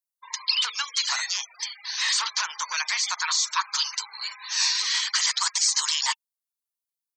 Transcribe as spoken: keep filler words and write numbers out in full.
Non ti farà niente, soltanto quella che è stata la spacco in due. Quella tua testolina